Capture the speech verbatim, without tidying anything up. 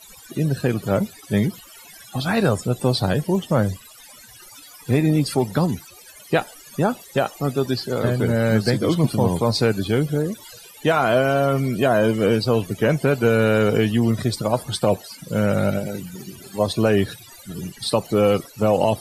In de gele trui, denk ik. Was hij dat? Dat was hij, volgens mij. Reed hij niet voor Gan? Ja, ja, ja. Nou, dat is. Uh, en uh, ik denk ook nog van Français de Jeuve. Ja, um, ja, zoals bekend, hè, de uh, Ewan gisteren afgestapt, uh, was leeg, stapte wel af